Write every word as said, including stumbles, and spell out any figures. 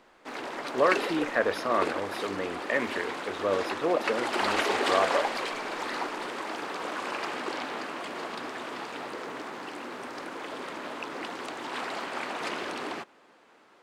Lortie had a son also named Andrew, as well as a daughter, Missus Robert.